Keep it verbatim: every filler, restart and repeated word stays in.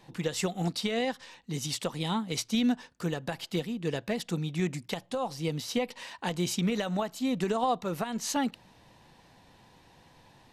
Population entière, les historiens estiment que la bactérie de la peste au milieu du quatorzième siècle a décimé la moitié de l'Europe, vingt-cinq